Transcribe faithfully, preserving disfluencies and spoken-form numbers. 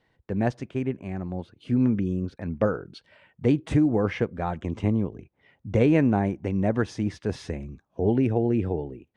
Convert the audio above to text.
domesticated animals, human beings, and birds. They too worship God continually. Day and night they never cease to sing, Holy, holy, holy,